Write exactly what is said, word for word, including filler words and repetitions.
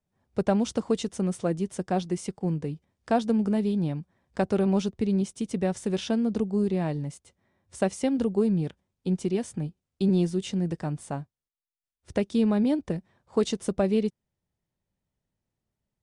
Потому что хочется насладиться каждой секундой, каждым мгновением, которое может перенести тебя в совершенно другую реальность, в совсем другой мир, интересный и не изученный до конца. В такие моменты хочется поверить